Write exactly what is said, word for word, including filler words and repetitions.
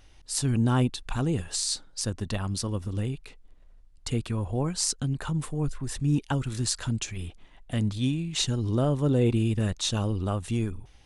"Sir Knight Peleus," said the damsel of the lake, "take your horse and come forth with me out of this country, and ye shall love a lady that shall love you."